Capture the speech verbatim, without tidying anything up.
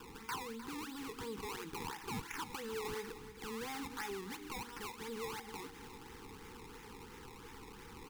I really enjoyed the last couple years, and then I ripped off to Andrew